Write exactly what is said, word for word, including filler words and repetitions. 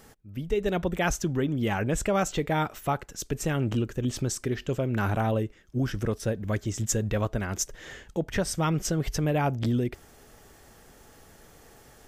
Vítejte na podcastu Brain V R. Dneska vás čeká fakt speciální díl, který jsme s Krištofem nahráli už v roce dva tisíce devatenáct. Občas vám sem chceme dát díly,